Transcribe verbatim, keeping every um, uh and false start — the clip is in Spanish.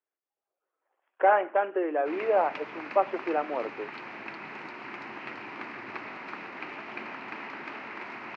Cada instante de la vida es un paso hacia la muerte.